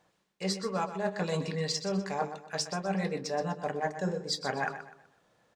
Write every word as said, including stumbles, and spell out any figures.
És probable que la inclinació del cap estava realitzada per l'acte de disparar.